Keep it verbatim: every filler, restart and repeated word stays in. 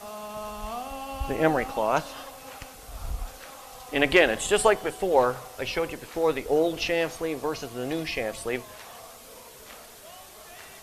the emery cloth. And again, it's just like before. I showed you before the old shaft sleeve versus the new shaft sleeve.